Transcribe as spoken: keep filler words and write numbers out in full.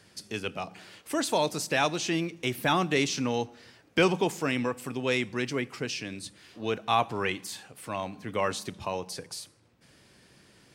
is about. First of all, it's establishing a foundational biblical framework for the way Bridgeway Christians would operate from with regards to politics.